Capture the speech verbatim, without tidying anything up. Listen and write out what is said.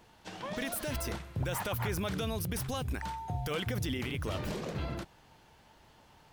Представьте, доставка из Макдональдс бесплатна. Только в Delivery Club.